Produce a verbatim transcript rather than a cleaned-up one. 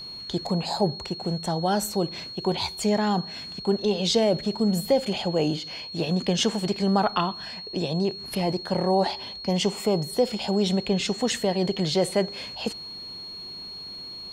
كيكون حب، كيكون تواصل، كيكون احترام، كيكون اعجاب، كيكون بزاف الحوايج. يعني كنشوفوا في ديك المراه يعني في هذيك الروح، كنشوف فيها بزاف الحوايج ما كنشوفوش فيها غير ديك الجسد. حيت